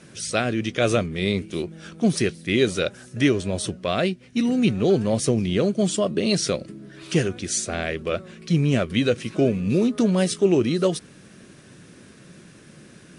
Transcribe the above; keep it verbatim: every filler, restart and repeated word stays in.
aniversário de casamento. Com certeza, Deus nosso Pai iluminou nossa união com sua bênção. Quero que saiba que minha vida ficou muito mais colorida aos